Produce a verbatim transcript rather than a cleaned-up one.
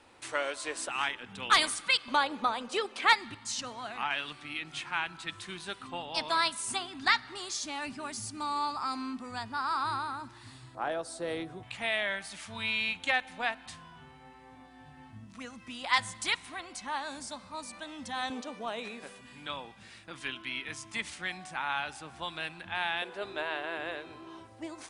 Persis, I adore. I'll speak my mind, you can be sure. I'll be enchanted to the core. If I say, let me share your small umbrella, I'll say, who cares if we get wet? We'll be as different as a husband and a wife. No, we'll be as different as a woman and a man. We'll